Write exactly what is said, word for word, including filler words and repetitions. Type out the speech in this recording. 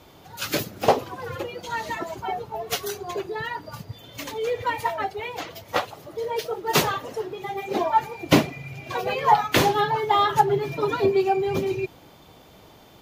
Kami, kami, kami ng tulong, hindi kami